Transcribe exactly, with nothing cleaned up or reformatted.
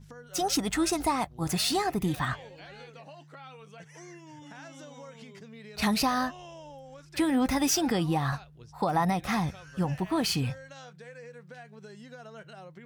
惊喜地出现在我最需要的地方。长沙，正如他的性格一样，火辣耐看，永不过时。